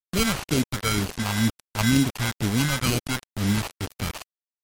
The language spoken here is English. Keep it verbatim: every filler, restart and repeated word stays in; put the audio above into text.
Let us go to those lines and indicate the one available from this discussion.